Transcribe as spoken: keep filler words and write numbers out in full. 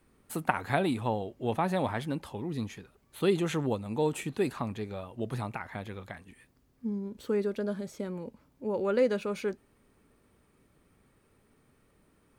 打开了以后，我发现我还是能投入进去的，所以就是我能够去对抗这个我不想打开这个感觉。嗯，所以就真的很羡慕我。我累的时候是